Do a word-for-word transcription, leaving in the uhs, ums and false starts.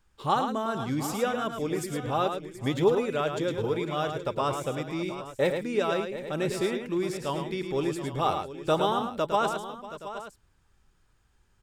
હાલમાં Louisiana police વિભાગ, Missouri રાજ્ય ધોરીમાર્ગ તપાસ સમિતિ, એફબીઆઈ અને સેન્ટ લુઇસ કાઉન્ટી પોલીસ વિભાગ તમામ તપાસ